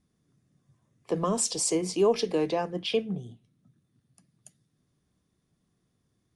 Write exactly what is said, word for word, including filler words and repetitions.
The master says you're to go down the chimney.